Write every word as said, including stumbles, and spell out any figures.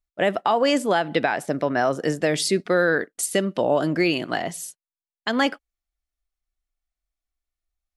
What I've always loved about Simple Mills is their super simple ingredient list. Unlike